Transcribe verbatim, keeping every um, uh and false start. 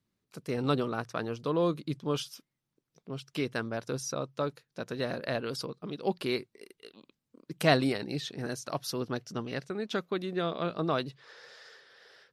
tehát ilyen nagyon látványos dolog. Itt most, most két embert összeadtak, tehát hogy er, erről szólt, amit oké, okay, kell ilyen is, én ezt abszolút meg tudom érteni, csak hogy így a, a, a nagy